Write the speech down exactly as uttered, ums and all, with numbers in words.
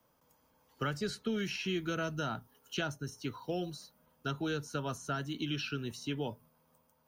Протестующие города, в частности Хомс, находятся в осаде и лишены всего.